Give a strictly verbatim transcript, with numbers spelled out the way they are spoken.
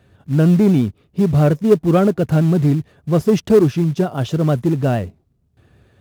नंदिनी ही भारतीय पुराणकथांमधील वसिष्ठ ऋषींच्या आश्रमातील गाय.